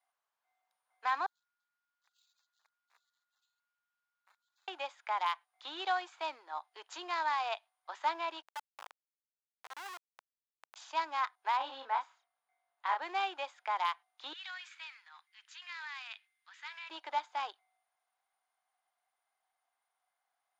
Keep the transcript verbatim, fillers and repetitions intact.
まもないですから、黄色い線の内側へお下がり。列車が参ります。危ないですから、黄色い線の内側へお下がりください。